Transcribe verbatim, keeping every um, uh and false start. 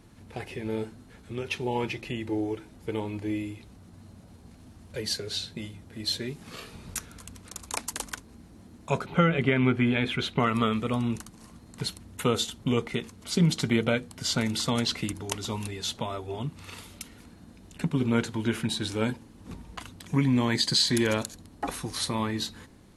pack in a, a much larger keyboard than on the Asus E P C. I'll compare it again with the Acer Aspire Man, but on this first look it seems to be about the same size keyboard as on the Aspire one. A couple of notable differences though. Really nice to see a, a full-size